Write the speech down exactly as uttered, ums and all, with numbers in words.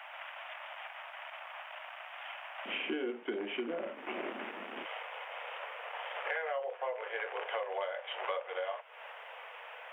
Should finish it up. And I will probably hit it with Total Wax and buff it out.